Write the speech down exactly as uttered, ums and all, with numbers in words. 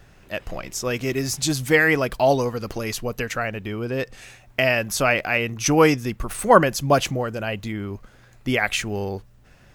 at points. Like, it is just very, like, all over the place what they're trying to do with it. And so I, I enjoy the performance much more than I do the actual